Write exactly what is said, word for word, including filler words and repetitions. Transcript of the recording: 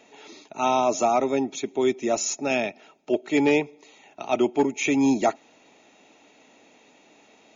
a zároveň připojit jasné pokyny a doporučení, jak